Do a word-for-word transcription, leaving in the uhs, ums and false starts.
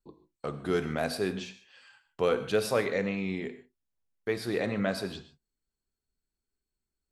a good message. But just like any, basically any message